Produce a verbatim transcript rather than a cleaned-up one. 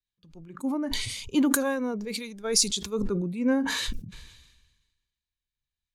публикуване и до края на две хиляди двадесет и четвърта година